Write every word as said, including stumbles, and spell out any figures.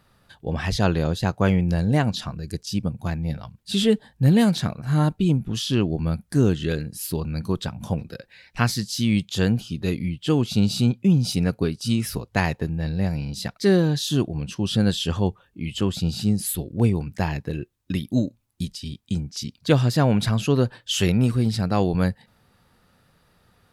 我们还是要聊一下关于能量场的一个基本观念哦。其实能量场它并不是我们个人所能够掌控的，它是基于整体的宇宙行星运行的轨迹所带来的能量影响。这是我们出生的时候宇宙行星所为我们带来的礼物以及印记。就好像我们常说的水逆会影响到我们